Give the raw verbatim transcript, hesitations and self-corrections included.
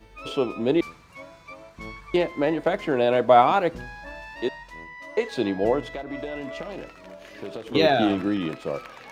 So many can't manufacture an antibiotic in the States anymore. It's got to be done in China because that's where yeah. the key ingredients are.